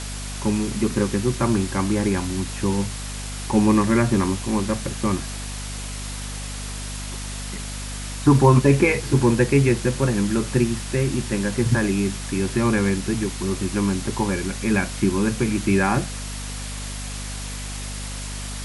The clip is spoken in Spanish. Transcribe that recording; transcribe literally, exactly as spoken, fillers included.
Como yo creo que eso también cambiaría mucho cómo nos relacionamos con otras personas. Suponte que, suponte que yo esté, por ejemplo, triste y tenga que salir, si yo sea un evento, yo puedo simplemente coger el, el archivo de felicidad